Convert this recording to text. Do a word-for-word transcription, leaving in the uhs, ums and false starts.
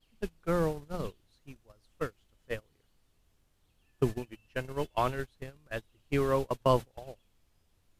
The girl knows he was first a failure. The wounded general honors him as the hero above all.